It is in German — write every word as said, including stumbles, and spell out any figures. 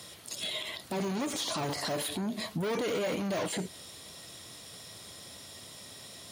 Bei den Luftstreitkräften wurde er in der Offizier